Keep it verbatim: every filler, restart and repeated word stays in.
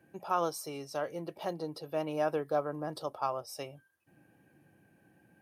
Policies are independent of any other governmental policy.